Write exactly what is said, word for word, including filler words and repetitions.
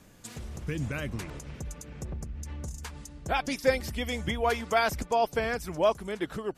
Ben Bagley. Happy Thanksgiving, B Y U basketball fans, and welcome into Cougar